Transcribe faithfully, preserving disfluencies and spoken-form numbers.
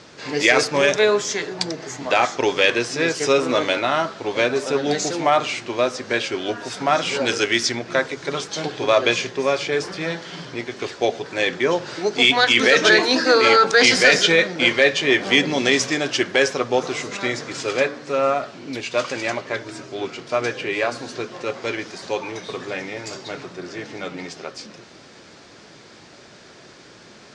Не Ясно е, Луков марш. Да, проведе се с знамена, проведе се Луков марш, това си беше Луков марш, независимо как е кръстен, това беше това шествие, никакъв поход не е бил. И, и, вече, и, и, вече, и вече е видно наистина, че без работещ общински съвет а, нещата няма как да се получат. Това вече е ясно след първите сто дни управление на кмета Терзиев и на администрацията.